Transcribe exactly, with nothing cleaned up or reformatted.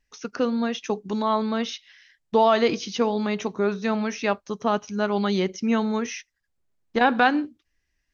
sıkılmış, çok bunalmış. Doğayla iç içe olmayı çok özlüyormuş. Yaptığı tatiller ona yetmiyormuş. Ya ben